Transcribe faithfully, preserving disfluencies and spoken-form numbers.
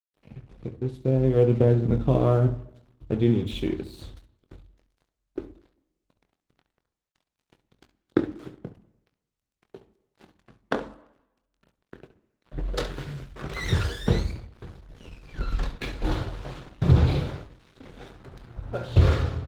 Put this bag, other bags in the car. I do need shoes.